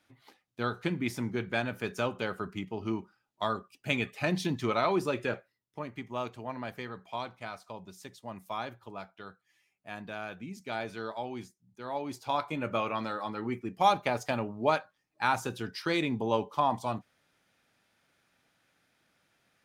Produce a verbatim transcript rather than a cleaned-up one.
there can be some good benefits out there for people who are paying attention to it. I always like to point people out to one of my favorite podcasts called the six one five Collector. And uh, these guys are always, they're always talking about on their, on their weekly podcast, kind of what assets are trading below comps on